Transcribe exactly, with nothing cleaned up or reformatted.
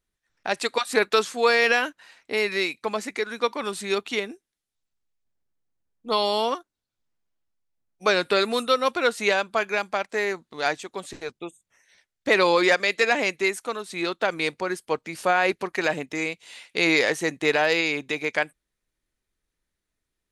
Ha hecho conciertos fuera. Eh, de- ¿cómo así que el único conocido quién? No. Bueno, todo el mundo no, pero sí han pa- gran parte ha hecho conciertos. Pero obviamente la gente es conocido también por Spotify, porque la gente eh, se entera de, de qué